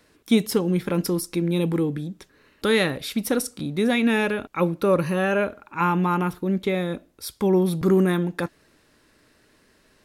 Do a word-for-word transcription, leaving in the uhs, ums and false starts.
Ti, co umí francouzsky, mě nebudou bít. To je švýcarský designér, autor her a má na kontě spolu s Brunem Kat-